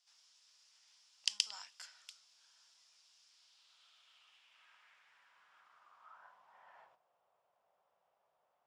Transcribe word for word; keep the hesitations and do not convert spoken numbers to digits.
in black.